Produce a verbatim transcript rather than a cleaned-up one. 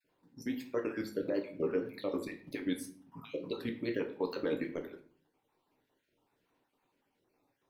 Which button is the typing button? Obviously, there is the three meter for the value button.